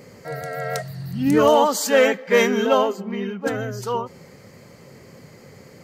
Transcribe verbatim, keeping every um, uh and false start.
Yo sé que en los mil besos